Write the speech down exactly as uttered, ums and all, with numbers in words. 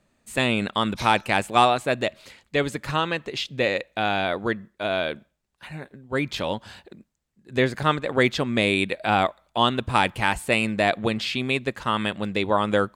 saying on the podcast, Lala said that there was a comment that, she, that uh, uh, Rachel, there's a comment that Rachel made uh, on the podcast saying that when she made the comment when they were on their